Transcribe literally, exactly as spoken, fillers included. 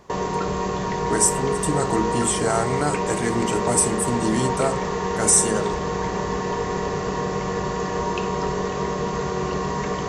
Quest'ultima colpisce Anna e riduce quasi in fin di vita Castiel.